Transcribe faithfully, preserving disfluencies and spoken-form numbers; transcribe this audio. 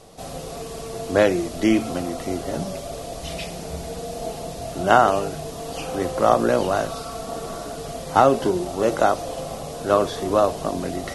very deep meditation. Now the problem was how to wake up Lord Shiva from meditation.